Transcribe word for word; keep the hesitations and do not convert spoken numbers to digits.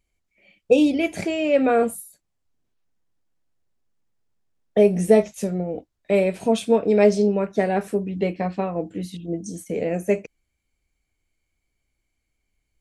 Et il est très mince. Exactement. Et franchement, imagine-moi qui a la phobie des cafards. En plus, je me dis, c'est un insecte.